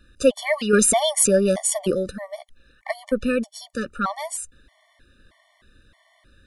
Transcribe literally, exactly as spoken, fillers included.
Take care what you were saying, Celia, said the old hermit. Are you prepared to keep that promise?